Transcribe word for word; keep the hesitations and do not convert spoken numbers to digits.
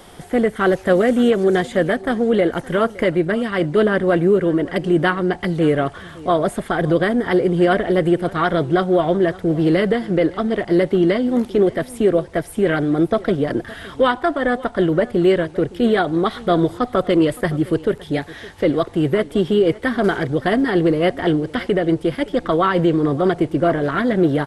الثالث على التوالي مناشدته للأتراك ببيع الدولار واليورو من أجل دعم الليرة. ووصف أردوغان الانهيار الذي تتعرض له عملة بلاده بالأمر الذي لا يمكن تفسيره تفسيرا منطقيا، واعتبر تقلبات الليرة التركية محض مخطط يستهدف تركيا. في الوقت ذاته اتهم أردوغان الولايات المتحدة بانتهاك قواعد منظمة التجارة العالمية